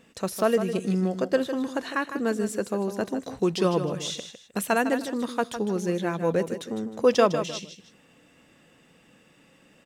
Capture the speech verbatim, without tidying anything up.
تا سال دیگه این موقع دلتون میخواد هر کدوم از این سه تا حوزه‌تون کجا باشه. مثلا دلتون میخواد تو حوزه روابطتون کجا باشی.